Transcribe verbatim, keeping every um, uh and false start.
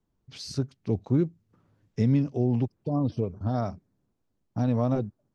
sık dokuyup emin olduktan sonra, ha, hani bana